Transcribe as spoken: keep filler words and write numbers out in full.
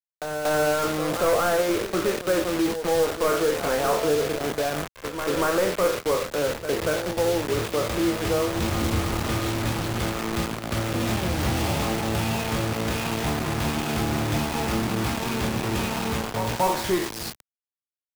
Um, so I participate in these small projects and I help a little bit with them. But my main focus was uh, Space Festival, which was two years ago. Fox Street